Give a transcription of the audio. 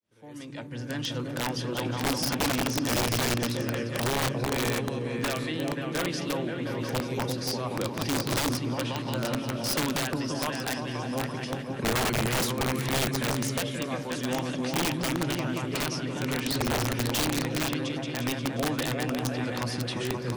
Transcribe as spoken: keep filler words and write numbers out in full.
Forming a presidential council of councils, they are being very slow in the process, so we are putting bouncing pressure on them so that they start acting more quickly. Especially because we want to clear the passing of the and making all the amendments to the Constitution.